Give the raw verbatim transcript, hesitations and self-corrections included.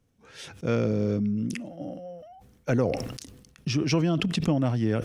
Euh, alors, je, je reviens un tout petit peu en arrière.